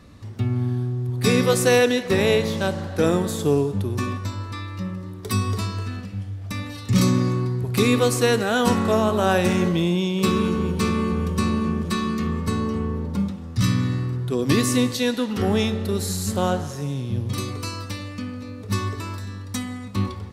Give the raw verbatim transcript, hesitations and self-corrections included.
Por que você me deixa tão solto? Por que você não cola em mim? Tô me sentindo muito sozinho.